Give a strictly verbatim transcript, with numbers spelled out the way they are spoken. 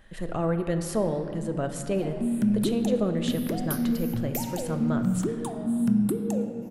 If it had already been sold, as above stated, the change of ownership was not to take place for some months.